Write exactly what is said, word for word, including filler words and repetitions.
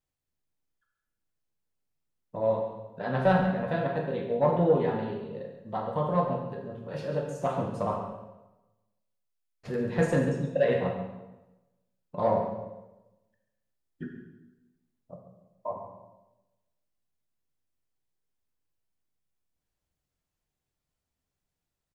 اه لا انا فاهمك، انا فاهم الحته دي، وبرضه يعني بعد فتره ما بت- ما بتبقاش قادر تستحمل بصراحه، بتحس ان جسمك بدا يتعب. اه. اه.